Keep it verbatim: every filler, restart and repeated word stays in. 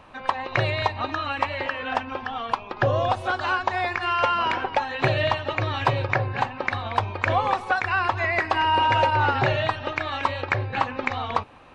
पहले हमारे रहनुमाओं को सदा देना, पहले हमारे रहनुमाओं को सदा देना, पहले हमारे रहनुमाओं